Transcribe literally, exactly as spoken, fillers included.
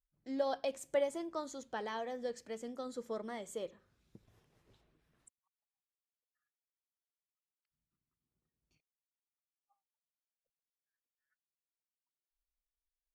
lo expresen con sus palabras, lo expresen con su forma de ser.